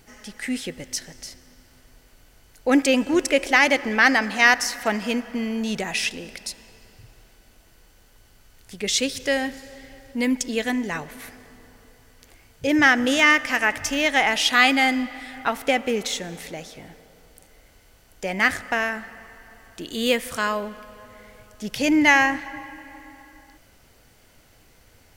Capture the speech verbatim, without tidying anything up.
die Küche betritt und den gut gekleideten Mann am Herd von hinten niederschlägt. Die Geschichte nimmt ihren Lauf. Immer mehr Charaktere erscheinen auf der Bildschirmfläche. Der Nachbar, die Ehefrau, die Kinder,